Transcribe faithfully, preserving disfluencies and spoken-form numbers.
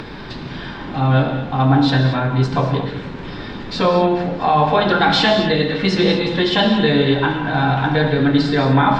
uh, uh, mentioned about this topic. So uh, for introduction, the, the Fishery Administration the, uh, under the Ministry of M A F